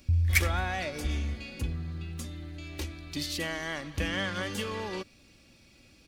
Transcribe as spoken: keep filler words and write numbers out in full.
Try to shine down your